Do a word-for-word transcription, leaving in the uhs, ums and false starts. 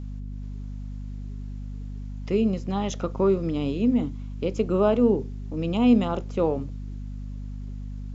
Ты не знаешь, какое у меня имя? Я тебе говорю, у меня имя Артем.